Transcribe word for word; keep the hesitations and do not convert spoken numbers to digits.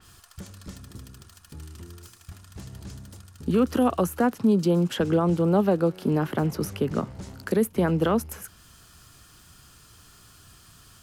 Jutro ostatni dzień przeglądu nowego kina francuskiego. Krystian Drost